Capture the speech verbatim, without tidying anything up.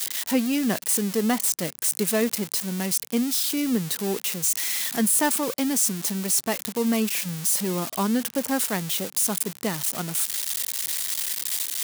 her eunuchs and domestics devoted to the most inhuman tortures, and several innocent and respectable matrons who were honoured with her friendship suffered death on a